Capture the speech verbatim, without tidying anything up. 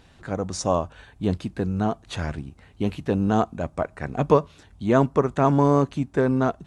perkara besar yang kita nak cari, yang kita nak dapatkan. Apa? Yang pertama, kita nak